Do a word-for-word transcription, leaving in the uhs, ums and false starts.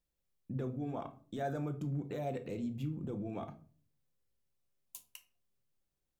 da goma ya zama dubu ɗaya da ɗari biyu da goma.